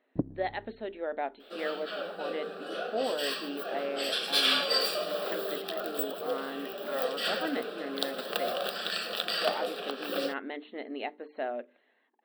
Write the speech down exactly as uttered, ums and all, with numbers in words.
The episode you are about to hear was recorded before the uh, um, attempted coup on our government here in the United States. So obviously we did not mention it in the episode.